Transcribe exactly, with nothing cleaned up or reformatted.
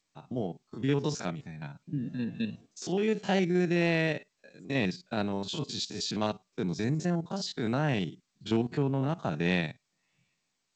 もう首を落とすかみたいな、うんうんうん、そういう待遇で、ね、あの処置してしまっても全然おかしくない状況の中で、